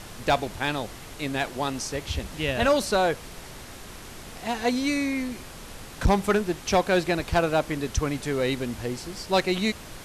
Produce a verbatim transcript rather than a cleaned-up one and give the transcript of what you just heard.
double panel in that one section. Yeah. And also, are you confident that Choco's going to cut it up into twenty-two even pieces? Like, are you